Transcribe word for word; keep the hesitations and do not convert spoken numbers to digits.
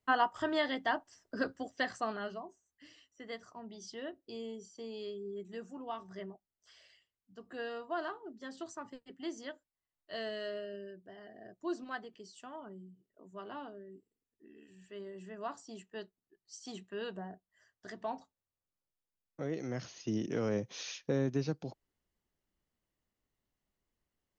Bah, la première étape pour faire son agence, c'est d'être ambitieux et c'est de le vouloir vraiment. Donc euh, voilà, bien sûr, ça me fait plaisir. Euh, bah, pose-moi des questions et voilà, euh, je vais, je vais voir si je peux, si je peux bah, te répondre. Oui, merci. Ouais. Euh, déjà pour